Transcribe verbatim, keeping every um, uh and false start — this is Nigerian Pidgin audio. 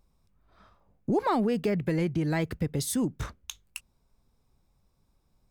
Woman wey get belle dey like pepper soup.